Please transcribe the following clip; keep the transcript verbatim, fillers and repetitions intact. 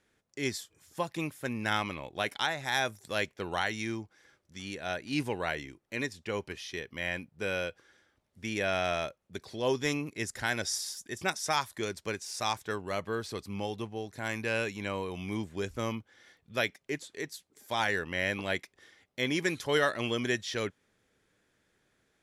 is fucking phenomenal. Like, I have, like, the Ryu, the uh, evil Ryu, and it's dope as shit, man. The the uh, the clothing is kind of, it's not soft goods, but it's softer rubber, so it's moldable, kind of, you know, it'll move with them. Like, it's it's fire, man. Like, and even Toy Art Unlimited showed